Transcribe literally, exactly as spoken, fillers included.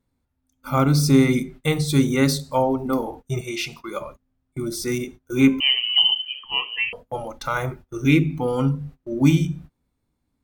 How to say answer yes or no in Haitian Creole? You will say rep- one more time. Répondre oui